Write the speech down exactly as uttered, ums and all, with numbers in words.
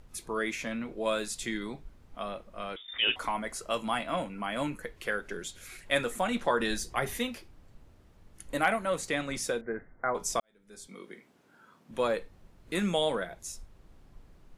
inspiration was to uh, uh, comics of my own, my own characters. And the funny part is, I think, and I don't know if Stan Lee said this outside of this movie, but in Mallrats,